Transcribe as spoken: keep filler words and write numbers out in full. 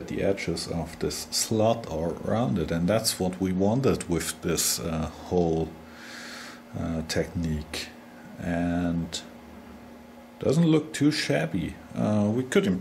The edges of this slot are rounded, and that's what we wanted with this uh, whole uh, technique, and doesn't look too shabby. Uh, we could improve